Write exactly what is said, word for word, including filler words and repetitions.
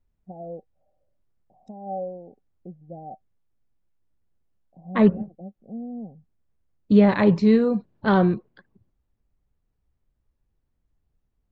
How how is that? How, I, yeah, that's mm, yeah, I do. Um,